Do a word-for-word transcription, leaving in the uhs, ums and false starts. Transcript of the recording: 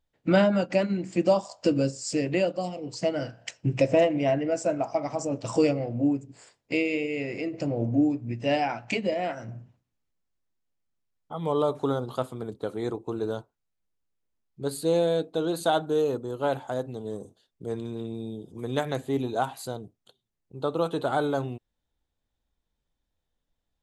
مهما كان في ضغط بس ليا ظهر وسند، انت فاهم؟ يعني مثلا لو حاجه حصلت اخويا موجود، إيه انت موجود بتاع كده يعني. يا عم والله كلنا بنخاف من التغيير وكل ده، بس التغيير ساعات بي- بيغير حياتنا من من من اللي احنا فيه للأحسن. انت تروح تتعلم